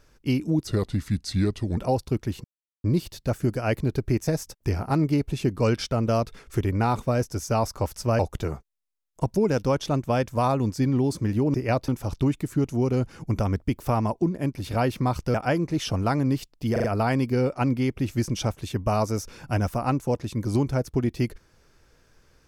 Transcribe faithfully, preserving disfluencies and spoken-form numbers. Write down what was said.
E U-zertifizierte und ausdrücklich nicht dafür geeignete P C E S T, der angebliche Goldstandard für den Nachweis des SARS-CoV zwei -Okte. Obwohl er deutschlandweit wahl- und sinnlos millionenfach durchgeführt wurde und damit Big Pharma unendlich reich machte, er eigentlich schon lange nicht die alleinige, angeblich wissenschaftliche Basis einer verantwortlichen Gesundheitspolitik